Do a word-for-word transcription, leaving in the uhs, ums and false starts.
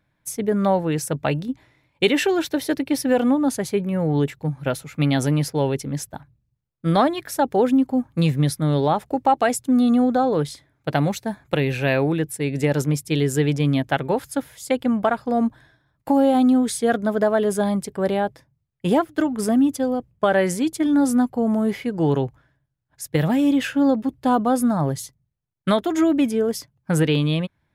себе новые сапоги и решила, что всё-таки сверну на соседнюю улочку, раз уж меня занесло в эти места. Но ни к сапожнику, ни в мясную лавку попасть мне не удалось, потому что, проезжая улицы, где разместились заведения торговцев всяким барахлом, кое они усердно выдавали за антиквариат, я вдруг заметила поразительно знакомую фигуру. Сперва я решила, будто обозналась, но тут же убедилась зрениями,